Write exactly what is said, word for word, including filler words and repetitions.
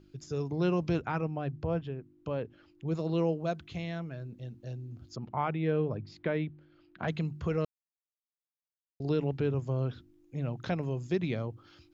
It's a little bit out of my budget, but with a little webcam and, and, and some audio like Skype, I can put a little bit of a, you know, kind of a video